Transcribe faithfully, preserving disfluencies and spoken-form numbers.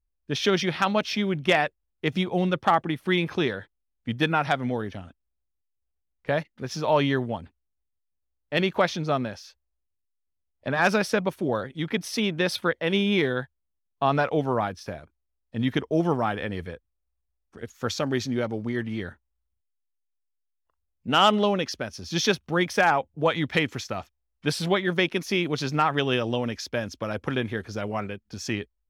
This shows you how much you would get if you own the property free and clear, if you did not have a mortgage on it. Okay, this is all year one. Any questions on this? And as I said before, you could see this for any year on that overrides tab, and you could override any of it if for some reason you have a weird year. Non-loan expenses. This just breaks out what you paid for stuff. This is what your vacancy, which is not really a loan expense, but I put it in here because I wanted it to see it